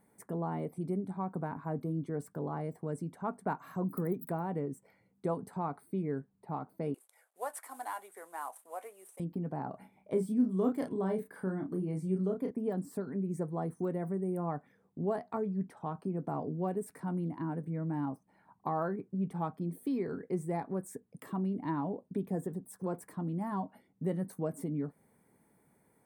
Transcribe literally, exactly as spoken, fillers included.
Goliath. He didn't talk about how dangerous Goliath was. He talked about how great God is. Don't talk fear, talk faith. What's coming out of your mouth? What are you thinking about? As you look at life currently, as you look at the uncertainties of life, whatever they are, what are you talking about? What is coming out of your mouth? Are you talking fear? Is that what's coming out? Because if it's what's coming out, then it's what's in your